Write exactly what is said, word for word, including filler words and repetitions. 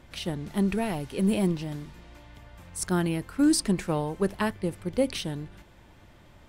Friction and drag in the engine. Scania Cruise Control with active prediction